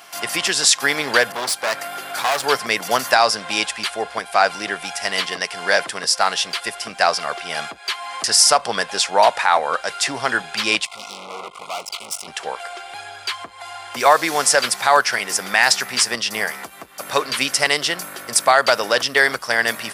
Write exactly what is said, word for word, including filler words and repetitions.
It features a screaming Red Bull spec, Cosworth made one thousand B H P four point five liter V ten engine that can rev to an astonishing fifteen thousand R P M. To supplement this raw power, a two hundred B H P motor provides instant torque. The R B seventeen's powertrain is a masterpiece of engineering, a potent V ten engine inspired by the legendary McLaren M P